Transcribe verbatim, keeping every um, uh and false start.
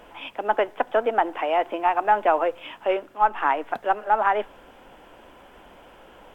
咁樣佢執咗啲問題啊，成啊咁樣就去去安排諗諗下啲。